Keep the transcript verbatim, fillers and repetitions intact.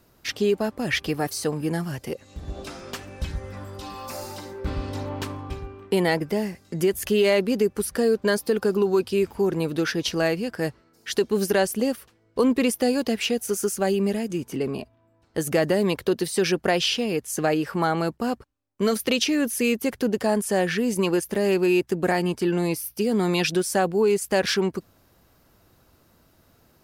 И папашки во всем виноваты. Иногда детские обиды пускают настолько глубокие корни в душе человека, что, повзрослев, он перестает общаться со своими родителями. С годами кто-то все же прощает своих мам и пап, но встречаются и те, кто до конца жизни выстраивает оборонительную стену между собой и старшим поколением.